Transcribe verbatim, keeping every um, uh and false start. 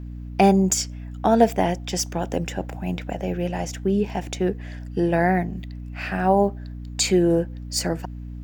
And all of that just brought them to a point where they realized we have to learn how to survive.